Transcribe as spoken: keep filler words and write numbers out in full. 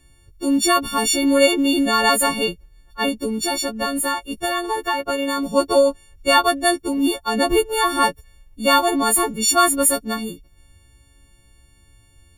तुमच्या भाषेमुळे मी नाराज आहे आणि तुमच्या शब्दांचा इतरांवर काय परिणाम होतो त्याबद्दल तुम्ही अनभिज्ञ आहात यावर माझा विश्वास बसत नाही.